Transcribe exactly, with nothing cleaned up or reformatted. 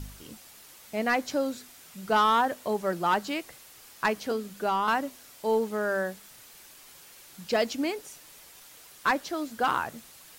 And I chose God over logic. I chose God over judgment. I chose God.